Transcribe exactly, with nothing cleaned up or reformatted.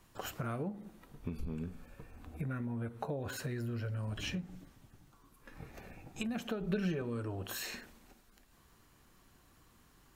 spravu. Mm-hmm. Imamo ove kose, izdužene oči. I nešto drži u ovoj ruci.